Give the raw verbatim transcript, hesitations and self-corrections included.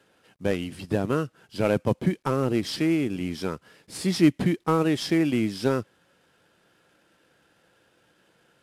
Bien, évidemment, je n'aurais pas pu enrichir les gens. Si j'ai pu enrichir les gens